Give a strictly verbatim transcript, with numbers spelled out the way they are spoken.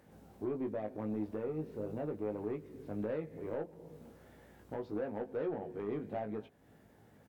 We'll be back one of these days, uh, another Gala Week someday, we hope. Most of them hope they won't be. The time gets